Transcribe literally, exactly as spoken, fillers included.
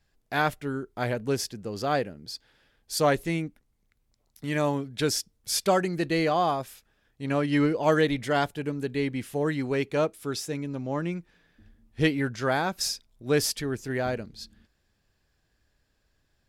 after I had listed those items. So I think, you know, just starting the day off, you know, you already drafted them the day before. You wake up first thing in the morning, hit your drafts, list two or three items.